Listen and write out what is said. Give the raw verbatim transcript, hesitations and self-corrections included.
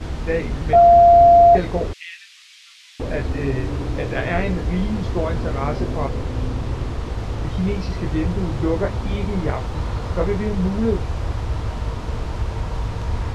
dag, men det går, at, øh, at der er en rimelig stor interesse for det kinesiske vindue lukker ikke i aften. Så vil vi have mulighed